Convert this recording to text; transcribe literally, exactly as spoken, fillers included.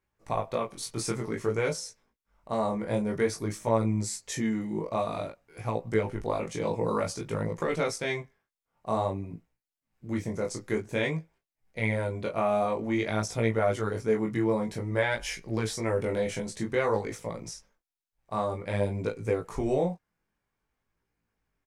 popped up specifically for this. Um, and they're basically funds to uh, help bail people out of jail who are arrested during the protesting. Um, we think that's a good thing. And uh, we asked Honey Badger if they would be willing to match listener donations to bail relief funds. Um, and they're cool.